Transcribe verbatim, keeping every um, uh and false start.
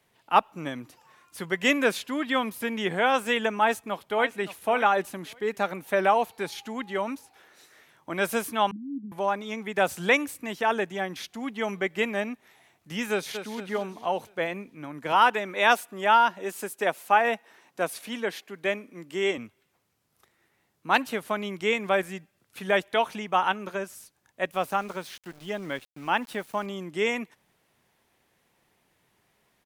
abnimmt. Zu Beginn des Studiums sind die Hörsäle meist noch deutlich voller als im späteren Verlauf des Studiums. Und es ist normal geworden, irgendwie, dass längst nicht alle, die ein Studium beginnen, dieses Studium auch beenden. Und gerade im ersten Jahr ist es der Fall, dass viele Studenten gehen. Manche von ihnen gehen, weil sie vielleicht doch lieber anderes, etwas anderes studieren möchten. Manche von ihnen gehen,